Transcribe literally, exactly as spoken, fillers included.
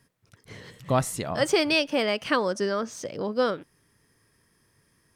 瓜小，而且你也可以来看我追踪谁，我根本